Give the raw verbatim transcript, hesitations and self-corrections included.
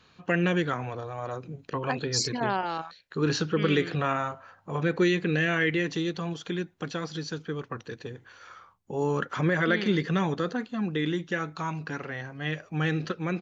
पढ़ना भी काम होता था हमारा। प्रॉब्लम तो ये होती थी, अच्छा। क्योंकि रिसर्च पेपर हम्म। लिखना, अब हमें कोई एक नया आइडिया चाहिए तो हम उसके लिए पचास रिसर्च पेपर पढ़ते थे। और हमें हालांकि हम्म। लिखना होता था कि हम डेली क्या काम कर रहे हैं, हमें मंथ मंथ